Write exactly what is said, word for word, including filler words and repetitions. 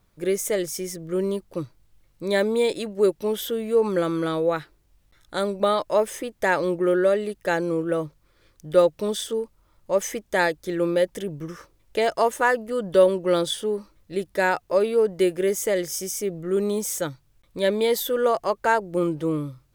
Celsius bruniku. Nyamie ibuekunsu yo mlamlawa. Angban ofita unglololi kanulo. Dokunsu ofita kilometri bru. Ke ofagu donglansu lika oyo degré Celsius blunisan. Nyamie sulo oka gbundun.